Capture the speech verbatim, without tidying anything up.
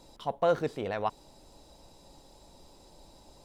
คอปเปอร์คือสีอะไรวะ